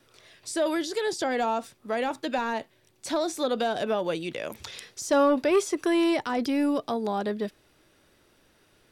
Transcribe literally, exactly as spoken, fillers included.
So we're just going to start off, right off the bat. Tell us a little bit about what you do. So basically, I do a lot of different